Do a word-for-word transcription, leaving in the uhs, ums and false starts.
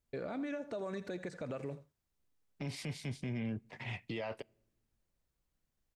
Eh, ah, mira, está bonito, hay que escalarlo. Ya